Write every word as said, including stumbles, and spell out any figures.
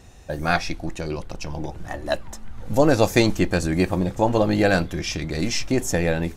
Egy másik kutya ül ott a csomagok mellett. Van ez a fényképezőgép, aminek van valami jelentősége is. Kétszer jelenik